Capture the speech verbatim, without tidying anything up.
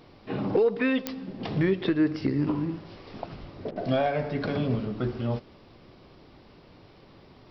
Au but. But de tirer. Ouais, arrête tes conneries, moi je veux pas te tirer en